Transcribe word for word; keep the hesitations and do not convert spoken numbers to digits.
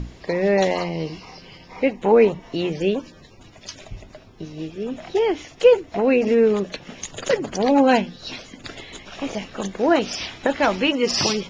Good. Good boy. Easy. Easy. Yes. Good boy, Luke. Good boy. Yes. He's a good boy. Look how big this boy is.